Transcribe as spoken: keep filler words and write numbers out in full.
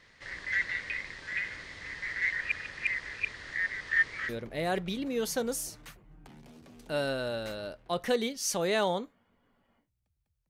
Eğer bilmiyorsanız ee, Akali, Soyeon